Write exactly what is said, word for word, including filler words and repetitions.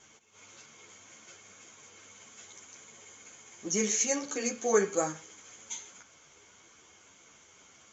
дельфин клип ольга